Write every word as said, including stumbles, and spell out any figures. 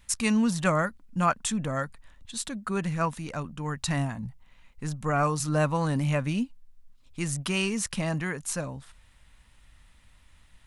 Skin was dark, not too dark, just a good, healthy outdoor tan. His brows level and heavy, his gaze candor itself.